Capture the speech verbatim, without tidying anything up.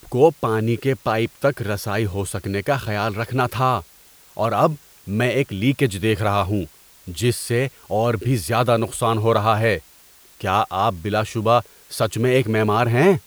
کو پانی کے پائپ تک رسائی ہو سکنے کا خیال رکھنا تھا، اور اب میں ایک لیکیج دیکھ رہا ہوں جس سے اور بھی زیادہ نقصان ہو رہا ہے! کیا آپ بلا شبہ سچ میں ایک معمار ہیں؟